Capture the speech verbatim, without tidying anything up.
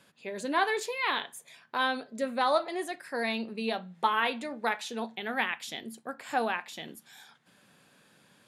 Here's another chance. Um, development is occurring via bidirectional interactions or coactions